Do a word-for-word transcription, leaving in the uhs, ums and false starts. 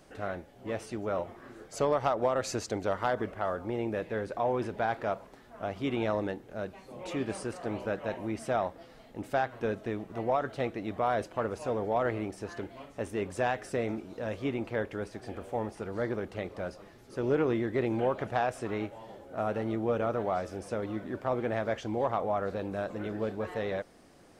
Time. Yes, you will. Solar hot water systems are hybrid powered, meaning that there's always a backup uh, heating element uh, to the systems that, that we sell. In fact, the, the, the water tank that you buy as part of a solar water heating system has the exact same uh, heating characteristics and performance that a regular tank does. So literally you're getting more capacity uh, than you would otherwise, and so you, you're probably going to have actually more hot water than, uh, than you would with a uh,